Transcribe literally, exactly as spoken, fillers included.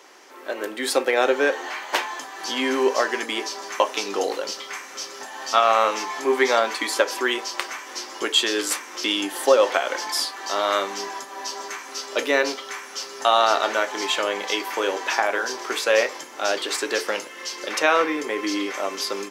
and then do something out of it, you are going to be fucking golden. Um, moving on to step three, which is the flail patterns. Um, again, uh, I'm not going to be showing a flail pattern per se, uh, just a different mentality, maybe um, some